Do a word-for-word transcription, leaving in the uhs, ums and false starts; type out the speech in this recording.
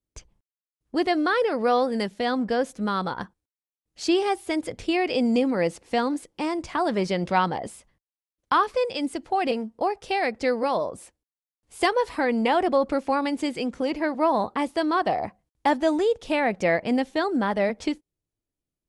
with a minor role in the film Ghost Mama. She has since appeared in numerous films and television dramas, often in supporting or character roles. Some of her notable performances include her role as the mother of the lead character in the film Mother two